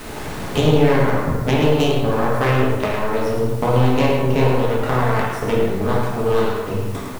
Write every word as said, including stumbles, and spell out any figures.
In Europe, many people are afraid of terrorism or they're getting killed in a car accident and not unlikely.